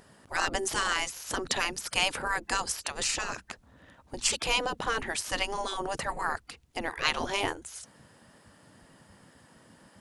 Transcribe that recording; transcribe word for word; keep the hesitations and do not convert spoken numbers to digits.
Robin's eyes sometimes gave her a ghost of a shock when she came upon her sitting alone with her work in her idle hands.